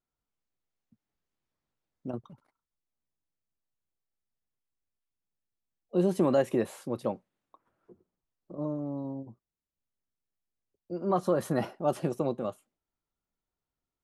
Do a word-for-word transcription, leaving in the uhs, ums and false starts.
なんか、お味噌汁も大好きです。もちろん。うーん。ん、まあ、そうですね。まさにそう思ってます。